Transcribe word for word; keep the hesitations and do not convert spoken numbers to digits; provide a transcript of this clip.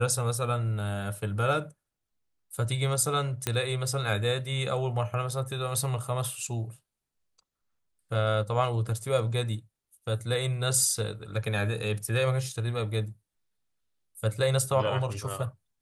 مدرسة مثلا آه، في البلد، فتيجي مثلا تلاقي مثلا إعدادي أول مرحلة مثلا تبدأ مثلا من خمس فصول، فطبعا وترتيب أبجدي، فتلاقي الناس، لكن إعدا- ابتدائي ما كانش ترتيب أبجدي، فتلاقي ناس طبعا لا أول مرة احنا تشوفها.